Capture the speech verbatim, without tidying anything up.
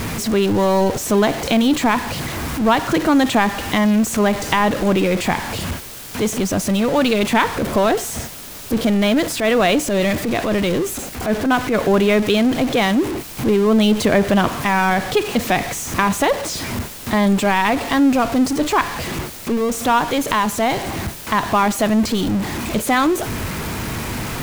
So we will select any track, right-click on the track and select Add Audio Track. This gives us a new audio track, of course. We can name it straight away so we don't forget what it is. Open up your audio bin again. We will need to open up our Kick Effects asset and drag and drop into the track. We will start this asset at bar seventeen. It sounds